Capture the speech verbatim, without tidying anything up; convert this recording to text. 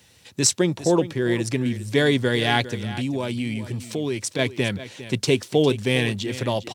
This spring portal period is going to be very, very active, and B Y U, you can fully expect them to take full advantage if at all possible.